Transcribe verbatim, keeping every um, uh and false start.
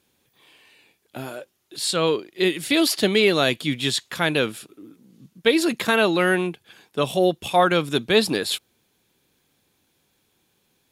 Uh, so it feels to me like you just kind of, basically kind of learned the whole part of the business.